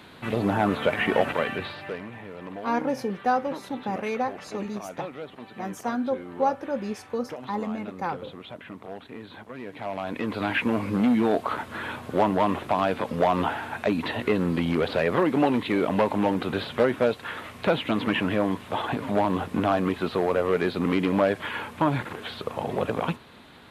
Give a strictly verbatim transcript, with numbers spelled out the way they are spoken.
Ha resultado su carrera solista, lanzando cuatro discos al mercado. Radio Caroline International, New York, one one five one eight in the U S A. A very good morning to you and welcome along to this very first test transmission here on five one nine meters or whatever it is in the medium wave, five or whatever.